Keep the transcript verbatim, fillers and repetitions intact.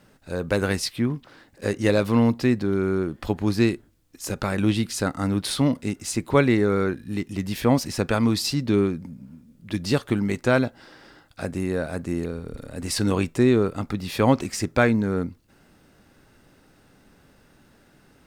euh, Bad Rescue, il euh, y a la volonté de proposer, ça paraît logique, c'est un autre son, et c'est quoi les, euh, les, les différences? Et ça permet aussi de, de dire que le métal a des, a des, euh, a des sonorités euh, un peu différentes, et que c'est pas une...